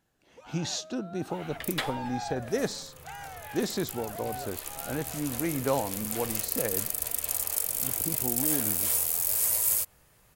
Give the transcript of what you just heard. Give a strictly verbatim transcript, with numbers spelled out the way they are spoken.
He stood before the people and he said, this, this is what God says. And if you read on what he said, the people really